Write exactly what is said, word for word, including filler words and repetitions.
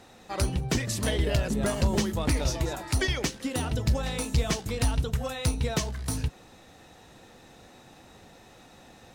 Bitch made ass bad boy fucker. Yeah. Feel. Get out the way, yo. Get out the way, yo.